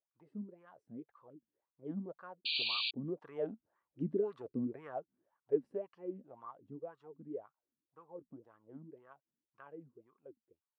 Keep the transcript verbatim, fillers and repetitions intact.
ᱫᱤᱥᱚᱢ ᱨᱮᱭᱟᱜ ᱥᱟᱭᱤᱴ ᱠᱷᱚᱱ ᱧᱟᱢ ᱟᱠᱟᱫ ᱟᱢᱟᱜ ᱯᱚᱱᱚᱛ ᱨᱮᱭᱟᱜ ᱜᱤᱫᱽᱨᱟᱹ ᱡᱚᱛᱚᱱ ᱨᱮᱭᱟᱜ ᱳᱭᱮᱵᱽᱥᱟᱭᱤᱴ ᱨᱮ ᱟᱢᱟᱜ ᱡᱳᱜᱟᱡᱳᱜᱽ ᱨᱮᱭᱟᱜ ᱰᱚᱜᱚᱨ ᱯᱟᱸᱡᱟ ᱧᱟᱢ ᱨᱮᱭᱟᱜ ᱫᱟᱲᱮ ᱦᱩᱭᱩᱜ ᱞᱟᱹᱠᱛᱤ᱾